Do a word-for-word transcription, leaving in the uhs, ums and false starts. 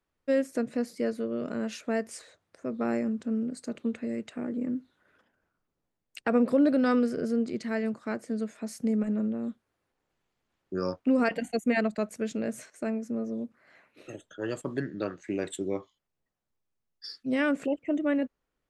willst, dann fährst du ja so an der Schweiz vorbei und dann ist da drunter ja Italien. Aber im Grunde genommen s sind Italien und Kroatien so fast nebeneinander. Ja. Nur halt, dass das Meer noch dazwischen ist, sagen wir's mal so. Ja, das kann man ja verbinden dann vielleicht sogar. Ja, und vielleicht könnte man ja